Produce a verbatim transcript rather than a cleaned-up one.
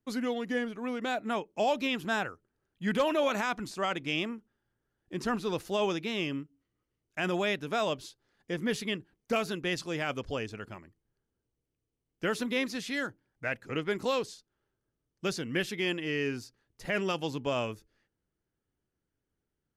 those are the only games that really matter. No, all games matter. You don't know what happens throughout a game in terms of the flow of the game and the way it develops if Michigan doesn't basically have the plays that are coming. There are some games this year that could have been close. Listen, Michigan is ten levels above